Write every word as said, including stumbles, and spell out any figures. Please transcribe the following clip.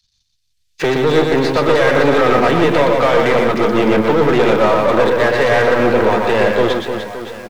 Facebook Insta पे ad run कराना भाई, ये तो आपका आइडिया मतलब ये मेरे को भी बढ़िया लगा। अगर ऐसे ऐड रन करवाते हैं तो